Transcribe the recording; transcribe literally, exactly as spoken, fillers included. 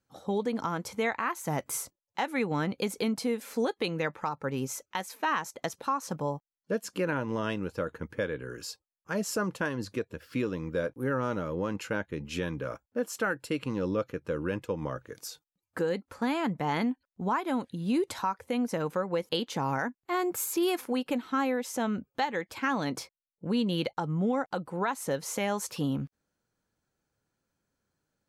holding on to their assets. Everyone is into flipping their properties as fast as possible. Let's get online with our competitors. I sometimes get the feeling that we're on a one-track agenda. Let's start taking a look at the rental markets. Good plan, Ben. Why don't you talk things over with H R and see if we can hire some better talent? We need a more aggressive sales team.